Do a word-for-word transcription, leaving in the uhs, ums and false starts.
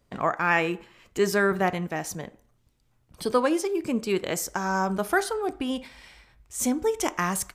or I deserve that investment. So the ways that you can do this, um, the first one would be simply to ask